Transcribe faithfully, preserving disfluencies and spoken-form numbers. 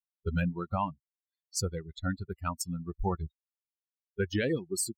The men were gone, so they returned to the council and reported. The jail was